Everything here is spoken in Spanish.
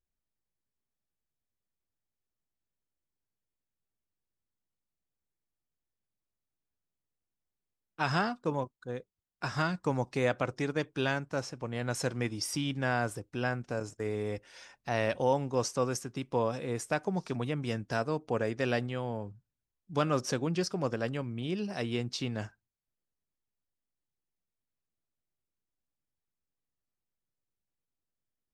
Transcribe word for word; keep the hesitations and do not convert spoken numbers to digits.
Ajá, como que, ajá, como que a partir de plantas se ponían a hacer medicinas, de plantas, de eh, hongos, todo este tipo. Está como que muy ambientado por ahí del año, bueno, según yo es como del año mil ahí en China.